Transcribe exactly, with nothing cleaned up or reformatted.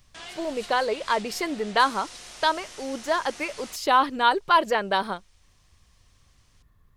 ਭੂਮਿਕਾ ਲਈ ਆਡੀਸ਼ਨ ਦਿੰਦਾ ਹਾਂ ਤਾਂ ਮੈਂ ਊਰਜਾ ਅਤੇ ਉਤਸ਼ਾਹ ਨਾਲ ਭਰ ਜਾਂਦਾ ਹਾਂ।